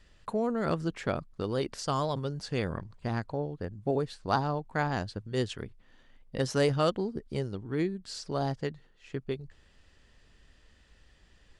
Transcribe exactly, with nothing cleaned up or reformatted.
corner of the truck, the late Solomon's harem cackled and voiced loud cries of misery as they huddled in the rude slatted shipping